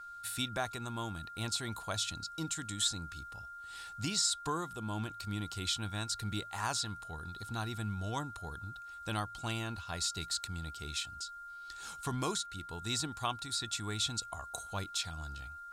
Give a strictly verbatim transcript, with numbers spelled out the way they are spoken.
Feedback in the moment, answering questions, introducing people. These spur-of-the-moment communication events can be as important, if not even more important, than our planned high-stakes communications. For most people, these impromptu situations are quite challenging.